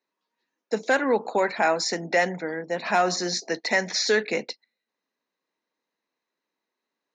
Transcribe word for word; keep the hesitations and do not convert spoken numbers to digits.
The federal courthouse in Denver that houses the Tenth Circuit